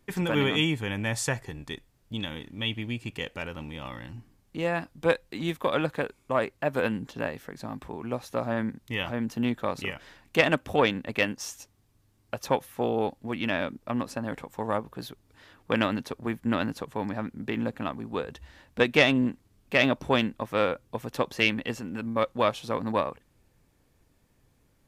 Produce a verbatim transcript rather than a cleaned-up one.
Given that we were on... even and they're second, it you know maybe we could get better than we are in. Yeah, but you've got to look at like Everton today, for example, lost at home yeah. home to Newcastle. Yeah. Getting a point against a top four. Well, you know, I'm not saying they're a top four rival because we're not in the top. We've not in the top four, and we haven't been looking like we would. But getting getting a point of a of a top team isn't the worst result in the world.